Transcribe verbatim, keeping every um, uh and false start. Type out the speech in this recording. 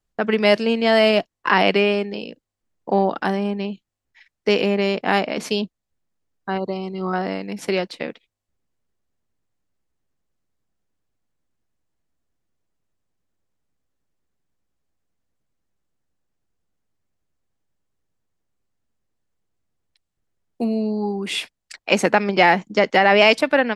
La primera línea de A R N o A D N, T R, A- eh, sí, A R N o A D N sería chévere. Ush, esa también ya, ya, ya la había hecho, pero no